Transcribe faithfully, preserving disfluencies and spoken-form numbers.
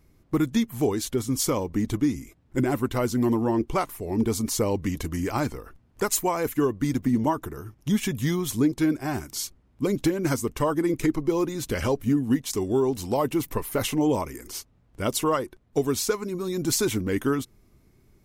But a deep voice doesn't sell B two B, and advertising on the wrong platform doesn't sell B two B either. That's why if you're a B two B marketer, you should use LinkedIn Ads. LinkedIn has the targeting capabilities to help you reach the world's largest professional audience. That's right, over seventy million decision makers.